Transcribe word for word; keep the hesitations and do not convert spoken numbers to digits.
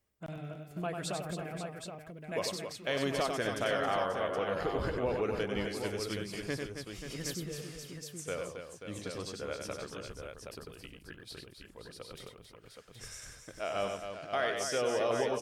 Uh, Microsoft coming out. Microsoft coming out next week. And we talked an entire hour about what, what would have been news for this week. Yes, we did. Yes, we did. So, so you can just listen to that separately to the feed for your sleep before this episode. All right. So uh, what